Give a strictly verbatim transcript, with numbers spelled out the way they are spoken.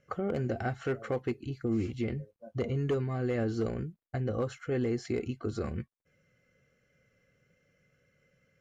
Occur in the Afrotropic ecoregion, the Indomalaya zone, and the Australasia ecozone.